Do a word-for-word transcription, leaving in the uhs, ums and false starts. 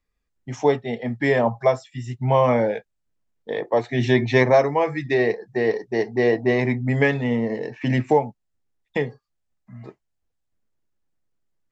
il faut être un peu en place physiquement euh, euh, parce que j'ai j'ai rarement vu des, des, des, des, des rugbymen euh, filiformes.